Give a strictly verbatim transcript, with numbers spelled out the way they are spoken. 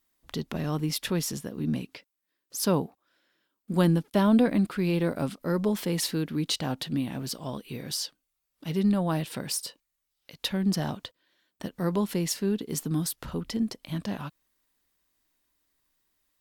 by all these choices that we make. So, when the founder and creator of Herbal Face Food reached out to me, I was all ears. I didn't know why at first. It turns out that Herbal Face Food is the most potent antioxidant